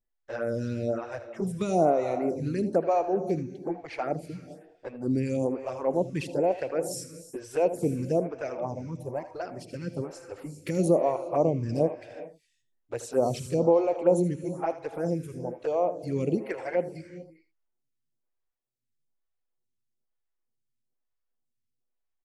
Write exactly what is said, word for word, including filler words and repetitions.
آه، هتشوف بقى يعني اللي انت بقى ممكن تكون مش عارفه، ان م- الاهرامات مش ثلاثه بس، بالذات في الميدان بتاع الاهرامات هناك، لا مش ثلاثه بس، ده في كذا هرم هناك. بس عشان كده بقول لك لازم يكون حد فاهم في المنطقه يوريك الحاجات دي.